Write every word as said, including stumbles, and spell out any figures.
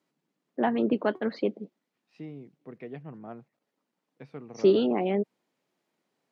las veinticuatro siete. Sí, porque allá es normal. Eso es lo raro. Sí, allá